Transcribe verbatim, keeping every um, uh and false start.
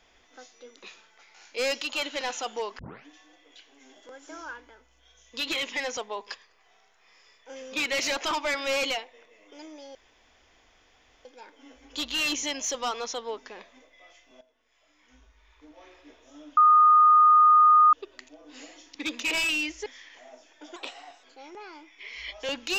E o que que ele fez na sua boca? Bordoada. O que que ele fez na sua boca? Hum. Que deixou tão vermelha? Vermelha. O que que é isso na sua, na sua boca? O que é isso? Sei lá. O que